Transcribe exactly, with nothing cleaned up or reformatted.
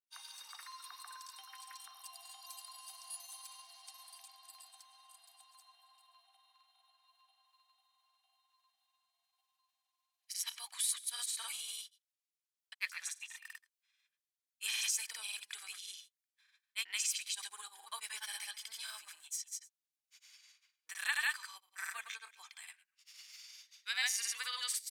Sa pokusu, co stojí. Takhle zastýnek. Jestli to někdo ví, nejspíš to budou objevitelky knihovnic. Draco prodl podlem. Ve svitost